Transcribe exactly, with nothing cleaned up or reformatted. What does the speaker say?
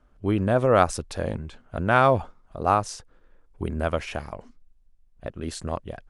we never ascertained, and now, alas, we never shall. At least not yet.